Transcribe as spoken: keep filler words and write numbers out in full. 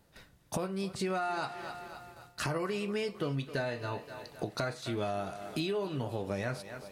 こんにちは。カロリーメイトみたいなお菓子はイオンの方が安い。